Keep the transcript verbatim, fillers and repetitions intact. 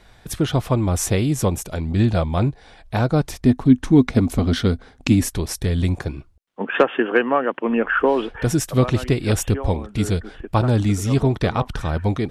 Erzbischof von Marseille, sonst ein milder Mann, ärgert der kulturkämpferische Gestus der Linken. Das ist wirklich der erste Punkt, diese Banalisierung der Abtreibung in